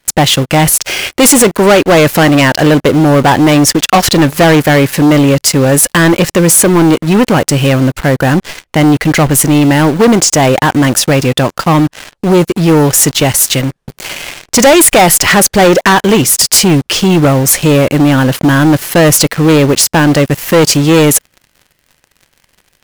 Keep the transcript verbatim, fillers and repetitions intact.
special guest. This is a great way of finding out a little bit more about names which often are very, very familiar to us. And if there is someone that you would like to hear on the programme, then you can drop us an email, women today at manx radio dot com, with your suggestion. Today's guest has played at least two key roles here in the Isle of Man, the first a career which spanned over thirty years